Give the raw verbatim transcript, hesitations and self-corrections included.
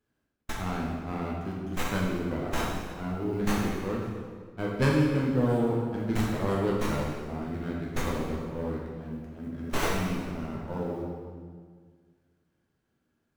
time uh, to, to spend with God. Uh, we'll make it work. Uh, then you can go and visit our website, uh, united call dot org, and, and, and see uh, all